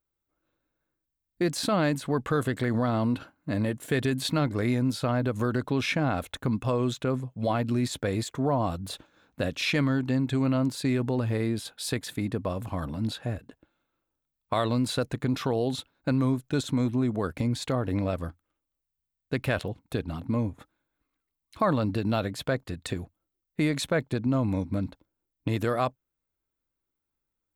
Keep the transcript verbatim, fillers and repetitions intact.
Its sides were perfectly round, and it fitted snugly inside a vertical shaft composed of widely spaced rods that shimmered into an unseeable haze six feet above Harlan's head. Harlan set the controls and moved the smoothly working starting lever. The kettle did not move. Harlan did not expect it to. He expected no movement, neither up